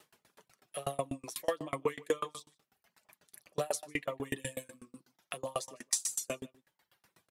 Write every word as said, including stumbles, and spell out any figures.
Um, as far as my weight goes, last week I weighed in, I lost like seven,